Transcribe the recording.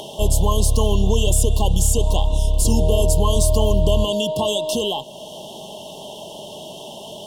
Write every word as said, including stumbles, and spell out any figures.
Beds, one stone, where you sick, I be sicker. Two beds, one stone, them I need pirate killer.